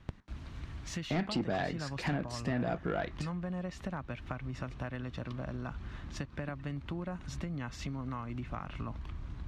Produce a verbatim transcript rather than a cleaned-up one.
Se Empty bags cannot stand upright. Non ve ne resterà per farvi saltare le cervella, se per avventura sdegnassimo noi di farlo.